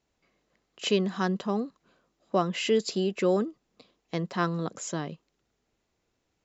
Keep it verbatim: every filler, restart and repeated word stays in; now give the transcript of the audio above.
Chin Harn Tong Huang Shiqi Joan and Tan Lark Sye